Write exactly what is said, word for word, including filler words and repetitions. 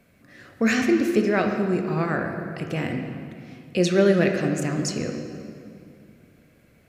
We're having to figure out who we are again, is really what it comes down to.